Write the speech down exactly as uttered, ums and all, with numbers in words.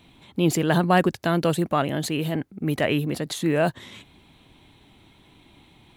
niin sillähän vaikutetaan tosi paljon siihen, mitä ihmiset syö.